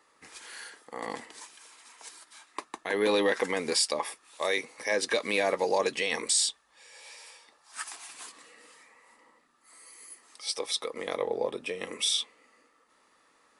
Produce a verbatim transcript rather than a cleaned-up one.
Uh, I really recommend this stuff. I has got me out of a lot of jams. Stuff's got me out of a lot of jams.